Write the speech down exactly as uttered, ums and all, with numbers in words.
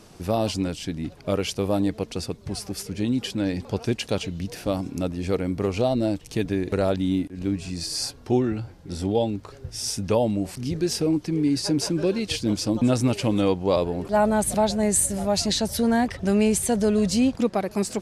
ważne, czyli aresztowanie podczas odpustu w Studzienicznej, potyczka czy bitwa nad jeziorem Brożane, kiedy brali ludzi z pól, z łąk, z domów. Giby są tym miejscem symbolicznym, są naznaczone obławą. Dla nas ważny jest właśnie szacunek do miejsca, do ludzi. Grupa rekonstrukcyjna